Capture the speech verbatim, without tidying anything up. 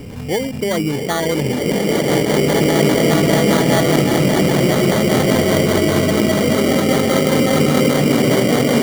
Buwito ay yung tao na